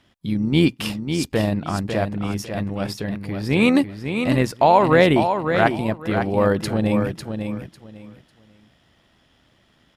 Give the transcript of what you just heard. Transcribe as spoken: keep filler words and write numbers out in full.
unique, unique spin on spin Japanese, on Japanese and Western, and cuisine, Western cuisine, and is already, and is already racking up the awards, winning. winning